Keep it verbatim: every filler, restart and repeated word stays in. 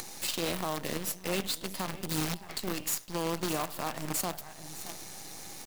shareholders urged the company to explore the offer and sub-